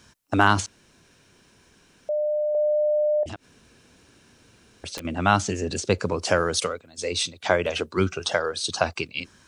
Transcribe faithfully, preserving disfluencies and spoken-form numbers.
Hamas. I mean, Hamas is a despicable terrorist organisation. It carried out a brutal terrorist attack in, in